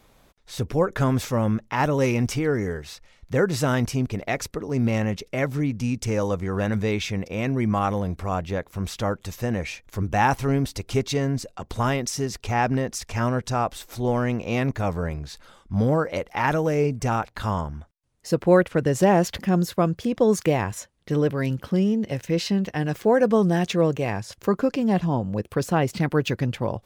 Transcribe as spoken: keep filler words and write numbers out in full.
Support comes from Adelaide Interiors. Their design team can expertly manage every detail of your renovation and remodeling project from start to finish. From bathrooms to kitchens, appliances, cabinets, countertops, flooring, and coverings. More at Adelaide dot com. Support for The Zest comes from Peoples Gas, delivering clean, efficient, and affordable natural gas for cooking at home with precise temperature control.